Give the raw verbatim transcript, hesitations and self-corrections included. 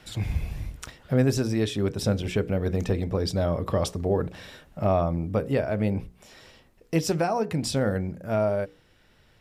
I mean, this is the issue with the censorship and everything taking place now across the board. Um, but yeah, I mean, it's a valid concern. Uh,